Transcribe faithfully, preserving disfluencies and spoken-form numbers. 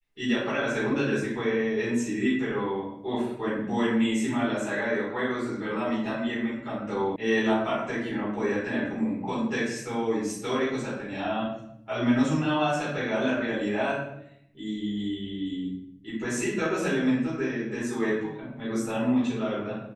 Y ya para la segunda ya sí fue en C D, pero uf, buen, buenísima la saga de videojuegos, es verdad, a mí también me encantó eh, la parte de que uno podía tener como un contexto histórico, o sea, tenía al menos una base apegada a la realidad y, y pues sí, todos los elementos de, de su época me gustaban mucho, la verdad.